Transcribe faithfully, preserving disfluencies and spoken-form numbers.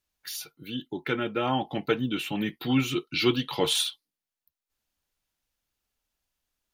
Max vit au Canada en compagnie de son épouse Jody Cross.